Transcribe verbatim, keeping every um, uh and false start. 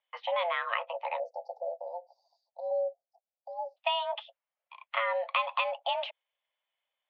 and now I think they're going to stick to T V. Um, I think, um, and, and in